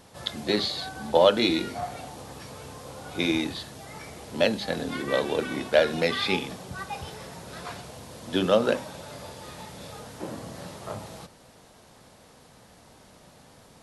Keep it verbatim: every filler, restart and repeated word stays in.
This body is mentioned in the Bhagavad Gita as machine. Do you know that?